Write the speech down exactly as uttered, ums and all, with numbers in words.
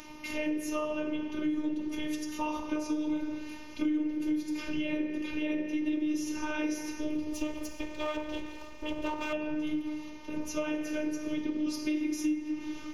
Kennzahlen mit dreihundertfünfzig-fach Personen, dreihundertfünfzig Klienten, Klientinnen, wie es heisst, hundertsiebzig Betreute, Mitarbeitende, dann zweiundzwanzig, die in der Ausbildung sind.